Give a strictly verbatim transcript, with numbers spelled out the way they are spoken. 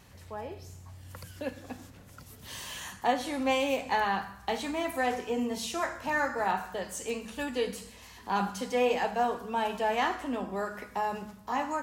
twice. As you may, uh, as you may have read in the short paragraph that's included um, today about my diaconal work, um, I work